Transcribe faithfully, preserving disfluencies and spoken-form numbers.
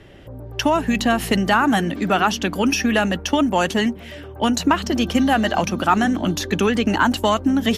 Torhüter Finn Dahmen überraschte Grundschüler mit Turnbeuteln und machte die Kinder mit Autogrammen und geduldigen Antworten richtig